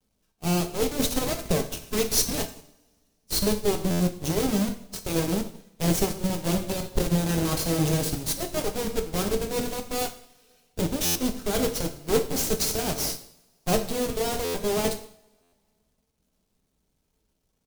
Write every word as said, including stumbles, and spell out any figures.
Uh, Raiders tight end coach, Craig Smith. Smith will be joining Stanley as his new run-game coordinator in Los Angeles. And Smith had a very good run to the game about that. And he should be credited with the success of doing well over the last